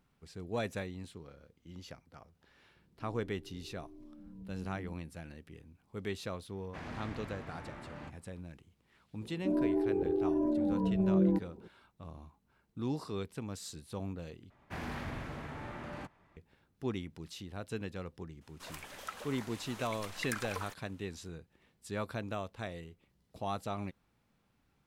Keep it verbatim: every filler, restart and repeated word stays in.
不是外在因素而影响到的。他会被讥笑，但是他永远在那边，会被笑说、啊、他们都在打假球，你还在那里。我们今天可以看得到，就是说听到一个呃如何这么始终的不离不弃，他真的叫做不离不弃，不离不弃到现在他看电视，只要看到太夸张了。